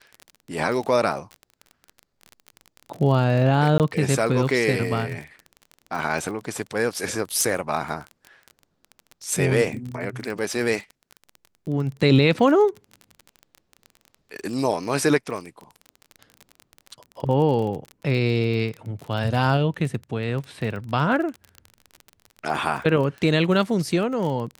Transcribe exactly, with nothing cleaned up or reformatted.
y es algo cuadrado. Cuadrado que Es se puede algo observar. que, ajá, es algo que se puede, obs- se observa, ajá. Se ve, mayor Un, cantidad de veces se ve. un teléfono. Eh, No, no es electrónico. Oh, eh, un cuadrado que se puede observar. Ajá. Pero ¿tiene alguna función o